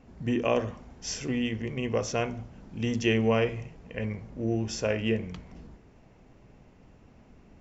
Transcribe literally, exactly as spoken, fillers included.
B R Sreenivasan, Lee J Y and Wu Tsai Yen.